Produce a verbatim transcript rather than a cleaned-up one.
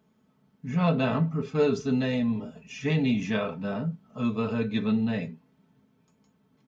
Jardin prefers the name Jenny Jardin over her given name.